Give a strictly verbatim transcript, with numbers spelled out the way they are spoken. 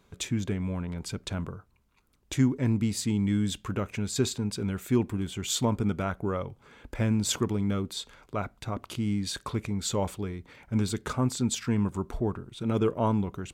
a Tuesday morning in September. Two N B C News production assistants and their field producers slump in the back row, pens scribbling notes, laptop keys clicking softly, and there's a constant stream of reporters and other onlookers